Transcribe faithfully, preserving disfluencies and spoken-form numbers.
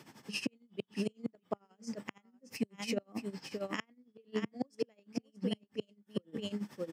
between the past and the future, future and will most likely be painful. painful.